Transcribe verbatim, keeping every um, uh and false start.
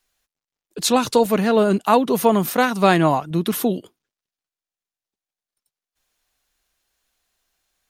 It slachtoffer helle in auto fan in frachtwein ôf, doe't er foel.